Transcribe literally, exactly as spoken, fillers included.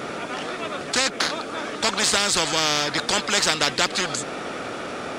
take cognizance of uh, the complex and adaptive